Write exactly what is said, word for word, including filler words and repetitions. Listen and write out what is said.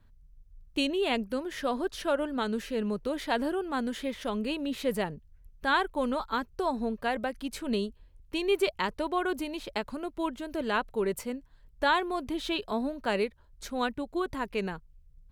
তিনি একদম সহজ সরল মানুষের মতো সাধারণ মানুষের সঙ্গেই মিশে যান, তাঁর কোনও আত্ম অহংকার বা কিছু নেই, তিনি যে এত বড় জিনিস এখনও পর্যন্ত লাভ করেছেন, তাঁর মধ্যে সেই অহংকারের ছোঁয়াটুকুও থাকে না।